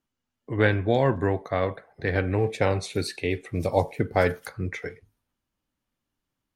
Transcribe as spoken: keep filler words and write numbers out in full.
When war broke out, they had no chance to escape from the occupied country.